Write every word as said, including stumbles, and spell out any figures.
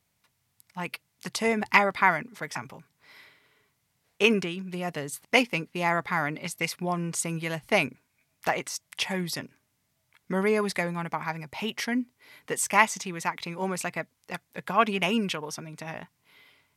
Like the term heir apparent, for example. Indy, the others, they think the heir apparent is this one singular thing, that it's chosen. Maria was going on about having a patron, that scarcity was acting almost like a, a, a guardian angel or something to her.